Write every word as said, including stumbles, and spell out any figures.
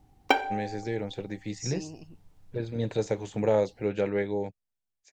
Meses debieron ser difíciles, Sí, pues mientras te acostumbrabas, pero ya luego